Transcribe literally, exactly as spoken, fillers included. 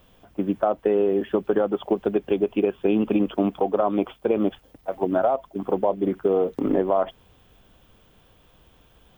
activitate și o perioadă scurtă de pregătire să intri într-un program extrem, extrem aglomerat, cum probabil că ne va aștepta